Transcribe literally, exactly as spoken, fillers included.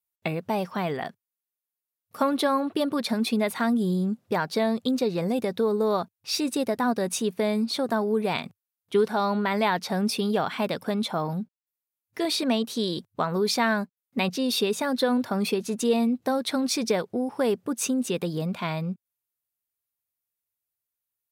而败坏了。空中遍布成群的苍蝇，表征因着人类的堕落，世界的道德气氛受到污染，如同满了成群有害的昆虫。各式媒体、网络上乃至学校中同学之间，都充斥着污秽不清洁的言谈。